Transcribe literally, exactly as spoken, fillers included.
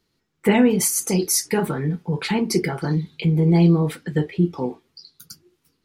Various states govern or claim to govern in the name of "the people".